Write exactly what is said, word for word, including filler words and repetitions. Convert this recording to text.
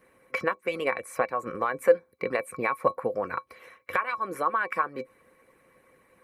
Knapp weniger als zweitausendneunzehn, dem letzten Jahr vor Corona. Gerade auch im Sommer kamen die